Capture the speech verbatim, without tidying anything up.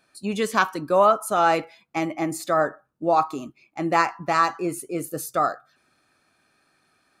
You just have to go outside and, and start walking. And that, that is, is the start.